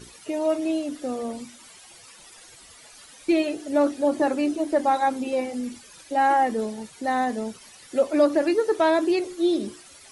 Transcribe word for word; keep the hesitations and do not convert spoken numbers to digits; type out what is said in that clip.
Qué bonito. Sí, los, los servicios se pagan bien. Claro, claro. Lo- los servicios se pagan bien y